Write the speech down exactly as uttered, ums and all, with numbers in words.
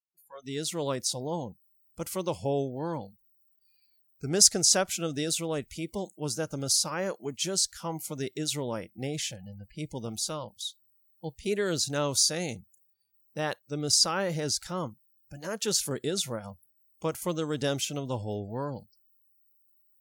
for the Israelites alone, but for the whole world. The misconception of the Israelite people was that the Messiah would just come for the Israelite nation and the people themselves. Well, Peter is now saying that the Messiah has come, but not just for Israel, but for the redemption of the whole world.